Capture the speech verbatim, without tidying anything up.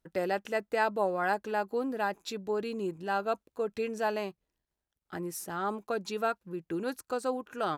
होटॅलांतल्या त्या बोवाळाक लागून रातची बरी न्हीद लागप कठीण जालें आनी सामको जिवाक विटूनच कसो उठलों हांव.